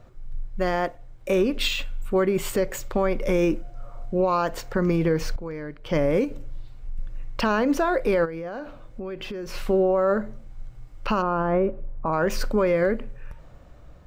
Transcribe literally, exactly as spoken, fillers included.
that H, forty-six point eight watts per meter squared K, times our area, which is four pi r squared,